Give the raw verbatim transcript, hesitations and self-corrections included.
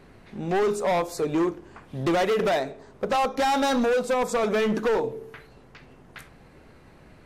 moles of solute divided by, बताओ क्या मैं मोल्स ऑफ सॉल्वेंट को